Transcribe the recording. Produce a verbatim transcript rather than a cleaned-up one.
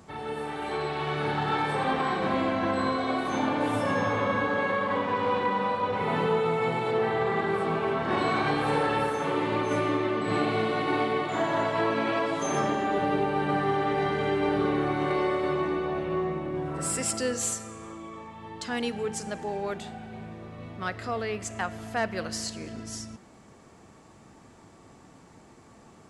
The sisters, Tony Woods and the board, my colleagues, our fabulous students.